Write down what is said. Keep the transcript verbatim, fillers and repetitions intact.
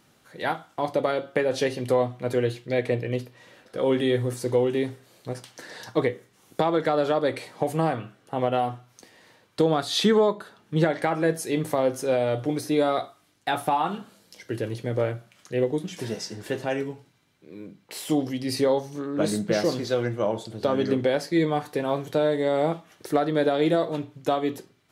Ja, auch dabei Petr Cech im Tor, natürlich, wer kennt ihn nicht. Der Oldie with the Goldie. Was? Okay, Pavel Kadajabek, Hoffenheim, haben wir da. Thomas Schiwok, Michael Kadlec, ebenfalls äh, Bundesliga erfahren. Spielt ja nicht mehr bei Leverkusen. Spielt er jetzt Innenverteidigung? So wie die hier auf Bei Limberski ist auf jeden Fall Außenverteidiger. David Limberski macht den Außenverteidiger. Vladimir Darida und David